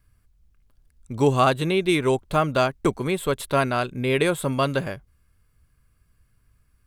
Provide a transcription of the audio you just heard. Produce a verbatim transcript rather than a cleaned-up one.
ਗੁਹਾਜਨੀ ਦੀ ਰੋਕਥਾਮ ਦਾ ਢੁਕਵੀਂ ਸਵੱਛਤਾ ਨਾਲ ਨੇੜਿਓਂ ਸੰਬੰਧ ਹੈ।